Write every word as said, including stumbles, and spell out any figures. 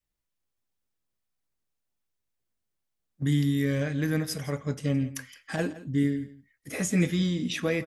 بيقلدوا نفس الحركات يعني؟ هل بي... بتحس ان في شويه